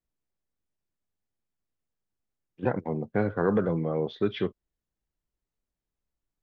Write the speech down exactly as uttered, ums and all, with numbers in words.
لا، ما هو المكنه الكهرباء لو ما وصلتش